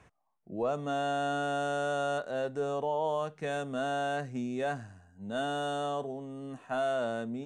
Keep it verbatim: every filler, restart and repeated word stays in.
وما أدراك ما هي نار حامية